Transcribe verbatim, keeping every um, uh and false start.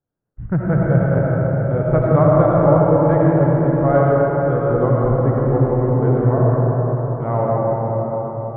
Such nonsense also takes on C five that belong to single open laser marks. Now